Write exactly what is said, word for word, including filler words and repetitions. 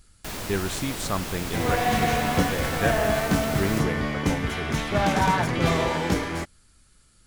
They received something in recognition of their endeavor to bring rain upon the village.